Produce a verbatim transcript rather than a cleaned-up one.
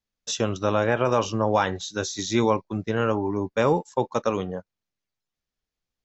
de la Guerra dels Nou Anys decisiu al continent europeu fou Catalunya.